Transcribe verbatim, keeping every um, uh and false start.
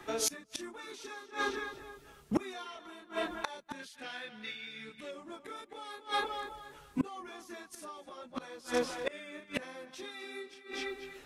The situation we are in at this time, neither a good one, nor is it so unblessed. It can change.